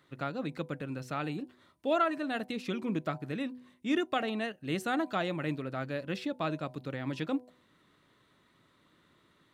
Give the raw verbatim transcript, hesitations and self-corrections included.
வைக்கப்பட்டிருந்த சாலையில் போராளிகள் நடத்திய ஷெல் குண்டு தாக்குதலில் இரு படையினர் லேசான காயம் அடைந்துள்ளதாக ரஷ்ய பாதுகாப்புத்துறை அமைச்சகம்